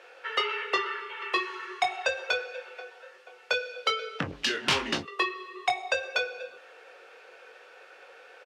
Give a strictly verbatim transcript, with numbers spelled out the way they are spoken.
Get money.